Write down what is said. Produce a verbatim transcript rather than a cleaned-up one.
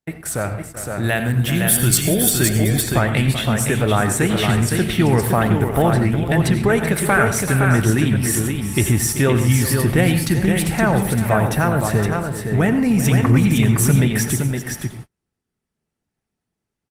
Lemon juice was also used by ancient civilizations for purifying the body and to break a fast in the Middle East. It is still used today to boost health and vitality. When these ingredients are mixed together,